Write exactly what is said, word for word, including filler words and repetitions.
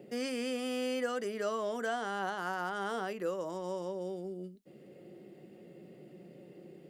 Di-do-di-do-di-do.